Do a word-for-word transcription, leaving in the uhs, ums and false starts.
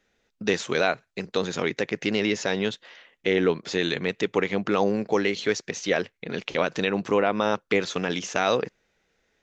de su edad. Entonces, ahorita que tiene diez años, eh, lo- se le mete, por ejemplo, a un colegio especial en el que va a tener un programa personalizado